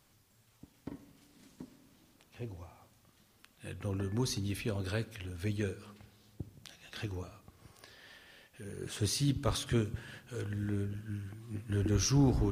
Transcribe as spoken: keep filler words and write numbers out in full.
Grégoire, dont le mot signifie en grec le veilleur, Grégoire. Euh, ceci parce que euh, le, le, le jour où